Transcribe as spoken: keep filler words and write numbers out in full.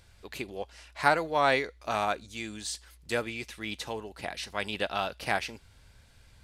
Okay, well, how do I uh, use W three total cache if I need a uh, caching